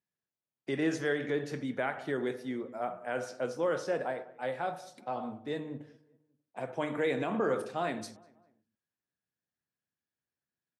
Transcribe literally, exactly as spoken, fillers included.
It is very good to be back here with you. Uh, as, as Laura said, I, I have um, been at Point Grey a number of times.